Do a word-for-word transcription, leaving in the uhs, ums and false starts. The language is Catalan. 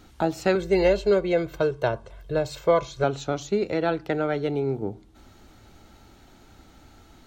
Els seus diners no havien faltat. L'esforç del soci era el que no veia ningú.